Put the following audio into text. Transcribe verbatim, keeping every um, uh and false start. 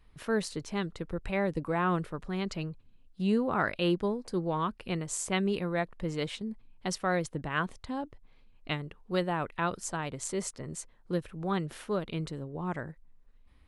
first attempt to prepare the ground for planting, you are able to walk in a semi-erect position as far as the bathtub, and without outside assistance lift one foot into the water.